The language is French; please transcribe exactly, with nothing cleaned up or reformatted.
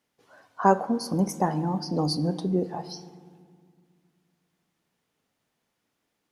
Raconte son expérience dans une autobiographie.